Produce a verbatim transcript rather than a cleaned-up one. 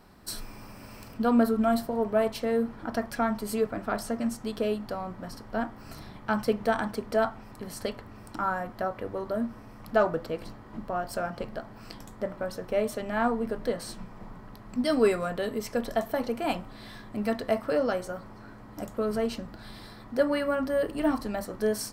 Don't mess with noise fall, right show. Attack time to zero point five seconds. D K, don't mess with that. Untick that, untick that. If it's tick, I doubt it will though. That will be ticked, but so untick that. Then press OK. So now we got this. Then what we want to do is go to effect again and go to equalizer, equalization. Then what you want to do, you don't have to mess with this.